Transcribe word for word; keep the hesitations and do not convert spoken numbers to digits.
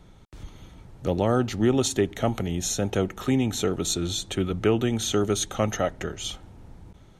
The large real estate companies sent out cleaning services to the building service contractors.